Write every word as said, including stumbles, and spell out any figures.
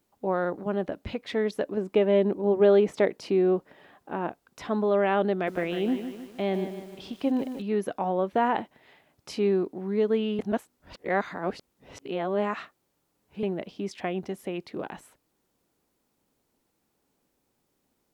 or one of the pictures that was given will really start to uh, tumble around in my brain. And he can use all of that to really thing that he's trying to say to us.